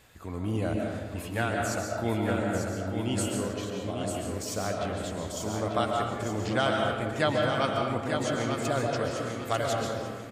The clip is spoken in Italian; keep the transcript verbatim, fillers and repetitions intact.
economia, di finanza, con il ministro, ci sono vari messaggi, insomma, solo una parte potremo girare, ma tentiamo tra l'altro un'occasione iniziale, cioè fare ascoltare.